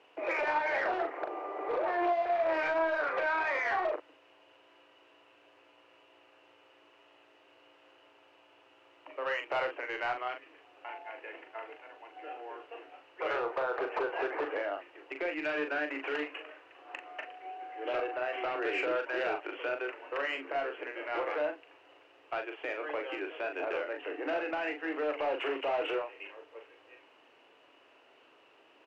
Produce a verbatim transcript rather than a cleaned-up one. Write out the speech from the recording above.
Marine Patterson to nine nine. Yeah. You got United ninety-three? United ninety-three. Yeah. Just descended. Marine Patterson to nine nine. What's that? I just saying, it looks like he descended I there. I don't think so. United ninety-three, verify three five zero.